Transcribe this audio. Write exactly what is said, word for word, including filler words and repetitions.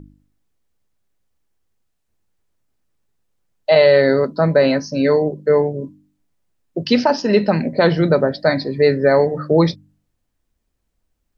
É, eu também, assim, eu, eu, o que facilita, o que ajuda bastante, às vezes, é o rosto.